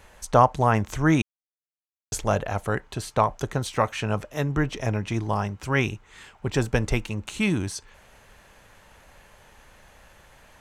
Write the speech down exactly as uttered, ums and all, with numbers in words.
Stop Line three led effort to stop the construction of Enbridge Energy Line three, which has been taking cues